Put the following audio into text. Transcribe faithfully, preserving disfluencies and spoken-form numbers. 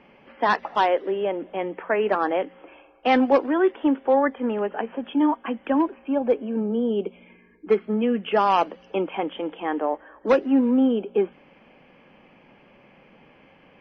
sat quietly and, and prayed on it. And what really came forward to me was I said, you know, I don't feel that you need this new job intention candle. What you need is